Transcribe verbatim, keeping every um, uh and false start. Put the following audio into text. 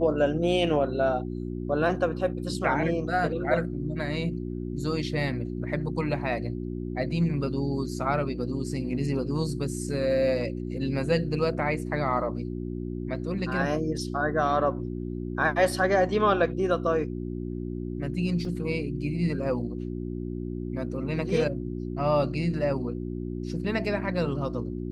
ولا لمين، ولا ولا انت بتحب انت تسمع عارف مين بقى، انت الكلام عارف ده؟ ان انا ايه، ذوقي شامل، بحب كل حاجه. قديم بدوس، عربي بدوس، انجليزي بدوس، بس آه، المزاج دلوقتي عايز حاجه عربي. ما تقول لي كده. عايز حاجة عربي؟ عايز حاجة قديمة ولا جديدة طيب؟ ما تيجي نشوف ايه الجديد الاول؟ ما تقول لنا كده. جديد. اه الجديد الاول. شوف لنا كده حاجه للهضبه.